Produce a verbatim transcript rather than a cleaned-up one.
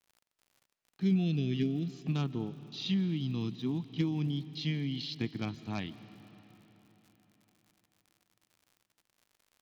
雲の様子など周囲の状況に注意してください。